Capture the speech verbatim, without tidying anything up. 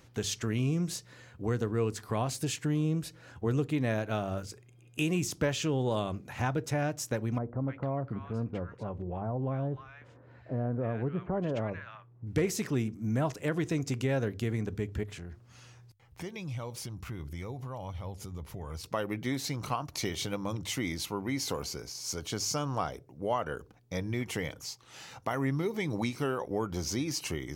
the streams, where the roads cross the streams. We're looking at uh, any special um, habitats that we might come across in terms of, of wildlife. And uh, we're just trying to uh, basically melt everything together, giving the big picture. Thinning helps improve the overall health of the forest by reducing competition among trees for resources such as sunlight, water, and nutrients. By removing weaker or diseased trees,